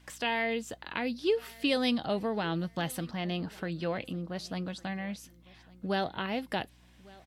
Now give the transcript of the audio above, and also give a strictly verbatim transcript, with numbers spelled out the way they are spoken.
Stars, are you feeling overwhelmed with lesson planning for your English language learners? Well, I've got